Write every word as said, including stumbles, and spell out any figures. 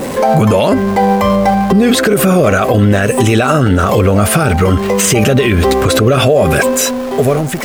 God dag. Nu ska du få höra om när lilla Anna och långa farbrorn seglade ut på stora havet och vad de fick